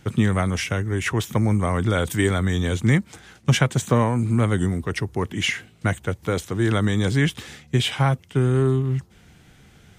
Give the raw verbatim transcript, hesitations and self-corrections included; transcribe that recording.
nyilvánosságra is hozta, mondván, hogy lehet véleményezni. Nos, hát ezt a levegőmunkacsoport is megtette, ezt a véleményezést, és hát